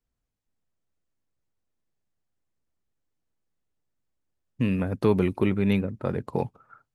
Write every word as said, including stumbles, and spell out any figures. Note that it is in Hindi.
हम्म, मैं तो बिल्कुल भी नहीं करता देखो।